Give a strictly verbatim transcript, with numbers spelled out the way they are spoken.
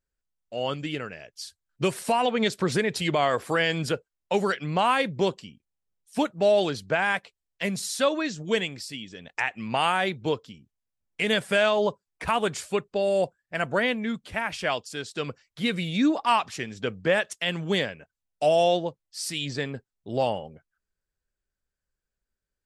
on the internet. The following is presented to you by our friends over at MyBookie. Football is back, and so is winning season at MyBookie. N F L, college football, and a brand new cash-out system give you options to bet and win all season long.